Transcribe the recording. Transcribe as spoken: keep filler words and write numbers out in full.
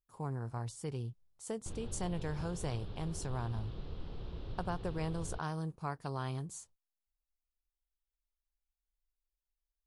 corner of our city, said State Senator Jose M. Serrano. About the Randall's Island Park Alliance.